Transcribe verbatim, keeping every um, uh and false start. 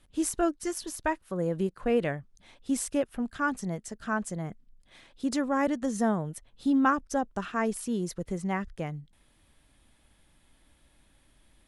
He spoke disrespectfully of the equator. He skipped from continent to continent. He derided the zones. He mopped up the high seas with his napkin.